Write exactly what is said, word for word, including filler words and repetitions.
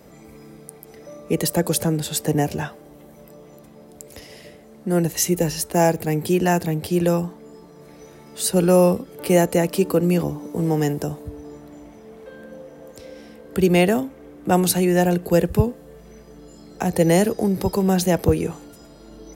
y te está costando sostenerla. No necesitas estar tranquila, tranquilo, solo quédate aquí conmigo un momento. Primero, vamos a ayudar al cuerpo a tener un poco más de apoyo.